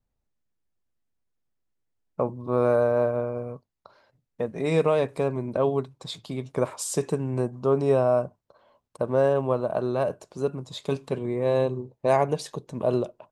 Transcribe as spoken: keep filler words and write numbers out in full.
طب آه، يعني ايه رأيك كده من اول التشكيل كده؟ حسيت ان الدنيا تمام ولا قلقت بالذات من تشكيلة الريال؟ يعني عن نفسي كنت مقلق.